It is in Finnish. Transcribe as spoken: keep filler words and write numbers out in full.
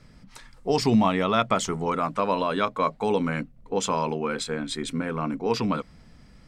Osuma ja läpäisy voidaan tavallaan jakaa kolmeen osa-alueeseen. Siis meillä on niin kuin osuma